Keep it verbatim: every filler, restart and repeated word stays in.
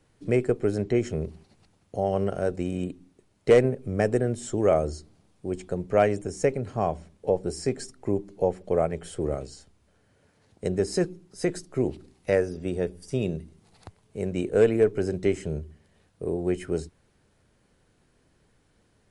make a presentation on uh, the ten Medinan surahs which comprise the second half of the sixth group of Quranic surahs. In the sixth, sixth group, as we have seen in the earlier presentation, which was